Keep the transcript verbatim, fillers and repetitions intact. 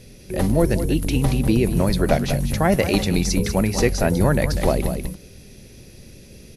and more than eighteen decibels of noise reduction. Try the H M E C twenty-six on your next flight.